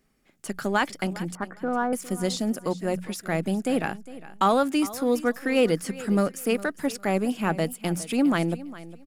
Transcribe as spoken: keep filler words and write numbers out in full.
to collect and contextualize physicians' opioid prescribing data. All of these tools were created to promote safer prescribing habits and streamline the